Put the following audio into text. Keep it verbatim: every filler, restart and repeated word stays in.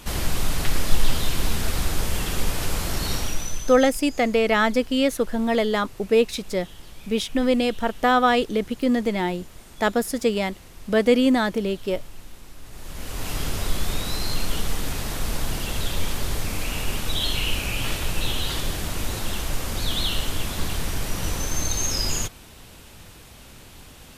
തുളസി തന്റെ രാജകീയ സുഖങ്ങളെല്ലാം ഉപേക്ഷിച്ച് വിഷ്ണുവിനെ ഭർത്താവായി ലഭിക്കുന്നതിനായി തപസ്സു ചെയ്യാൻ ബദരീനാഥിലേക്ക്